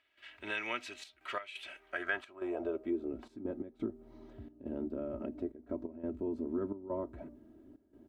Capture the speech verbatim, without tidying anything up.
And then once it's crushed, I eventually ended up using a cement mixer. And uh, I take a couple of handfuls of river rock,